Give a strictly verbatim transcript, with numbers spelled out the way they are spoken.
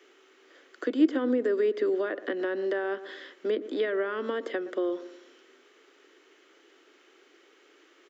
Could you tell me the way to Wat Ananda Mityarama Temple?